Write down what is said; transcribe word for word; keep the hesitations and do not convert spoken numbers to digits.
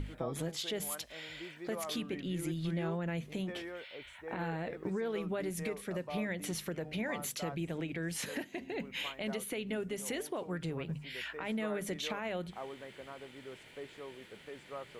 people. Let's just, let's keep it easy, you know, and I think uh, really what is good for the parents is for the parents to be the leaders and to say, no, this is what we're doing. I know as a child,